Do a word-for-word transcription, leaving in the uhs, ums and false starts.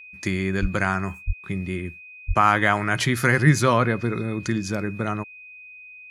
del brano, quindi paga una cifra irrisoria per utilizzare il brano.